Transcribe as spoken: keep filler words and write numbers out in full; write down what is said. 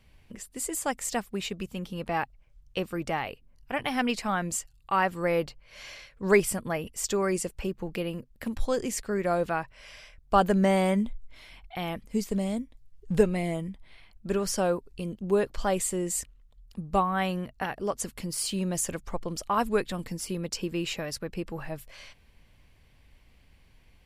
This is like stuff we should be thinking about every day. I don't know how many times I've read recently stories of people getting completely screwed over by the man. And who's the man? The man. But also in workplaces, buying uh, lots of consumer sort of problems. I've worked on consumer T V shows where people have